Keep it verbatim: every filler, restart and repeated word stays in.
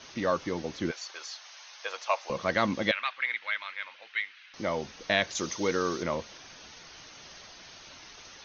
P R field goal too. This is is a tough look. Like I'm again, I'm not putting any blame on him. I'm hoping, you know, X or Twitter, you know,